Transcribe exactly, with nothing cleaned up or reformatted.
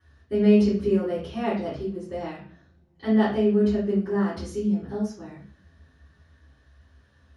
They made him feel they cared that he was there, and that they would have been glad to see him elsewhere.